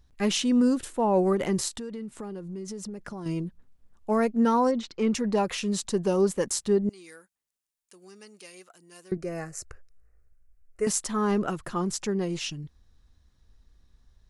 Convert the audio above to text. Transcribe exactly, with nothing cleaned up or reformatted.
As she moved forward and stood in front of Missus McLean, or acknowledged introductions to those that stood near, the women gave another gasp, this time of consternation.